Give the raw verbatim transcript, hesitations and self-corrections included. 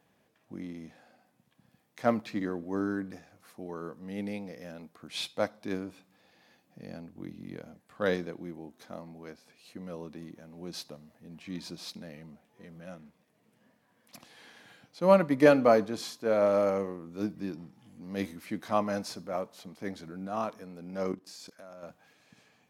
We come to your word for meaning and perspective, and we uh, pray that we will come with humility and wisdom. In Jesus' name, amen. So I want to begin by just uh, the, the, making a few comments about some things that are not in the notes. Uh,